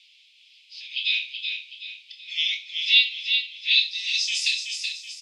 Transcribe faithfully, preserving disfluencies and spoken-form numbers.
C'est vrai, vrai, vrai. Cousine, cousine, sucette, sucette, sucette.